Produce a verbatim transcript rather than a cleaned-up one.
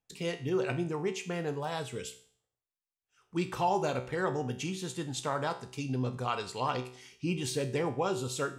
can't do it. I mean, the rich man and Lazarus, we call that a parable, but Jesus didn't start out the kingdom of God as like. He just said there was a certain